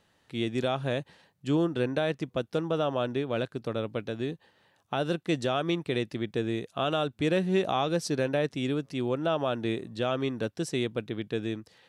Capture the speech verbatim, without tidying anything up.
எதிராக ஜூன் ரெண்டாயிரத்தி பத்தொன்பதாம் ஆண்டு வழக்கு தொடரப்பட்டது. அதற்கு ஜாமீன் கிடைத்துவிட்டது. ஆனால் பிறகு ஆகஸ்ட் ரெண்டாயிரத்தி இருபத்தி ஒன்றாம் ஆண்டு ஜாமீன் ரத்து செய்யப்பட்டு விட்டது.